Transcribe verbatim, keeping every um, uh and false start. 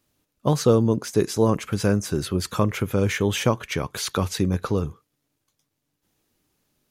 Also amongst its launch presenters was controversial shock jock Scotty McClue.